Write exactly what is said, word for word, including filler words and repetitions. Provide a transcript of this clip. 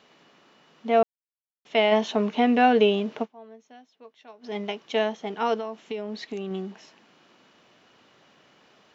There were fairs from Campbell Lane performances, workshops and lectures and outdoor film screenings.